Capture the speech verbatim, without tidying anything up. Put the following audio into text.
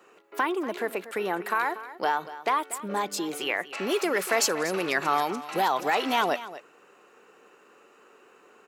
Finding the perfect pre-owned car? Well, that's much easier. Need to refresh a room in your home? Well, right now it...